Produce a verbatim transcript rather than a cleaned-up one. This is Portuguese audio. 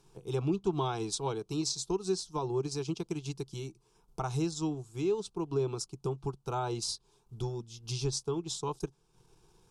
Ele é muito mais, olha, tem esses, todos esses valores e a gente acredita que para resolver os problemas que estão por trás do, de, de gestão de software,